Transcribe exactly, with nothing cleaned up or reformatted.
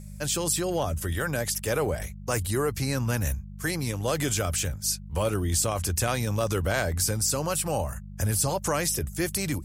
essentials you'll want for your next getaway, like European linen, premium luggage options, buttery soft Italian leather bags, and so much more. And it's all priced at fifty to